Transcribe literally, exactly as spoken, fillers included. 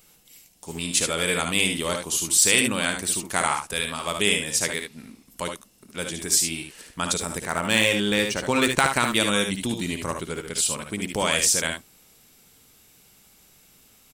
cominci ad avere la meglio, ecco, sul senno e anche sul carattere, ma va bene, sai che poi la gente si mangia tante caramelle, cioè con l'età cambiano le abitudini proprio delle persone, quindi può essere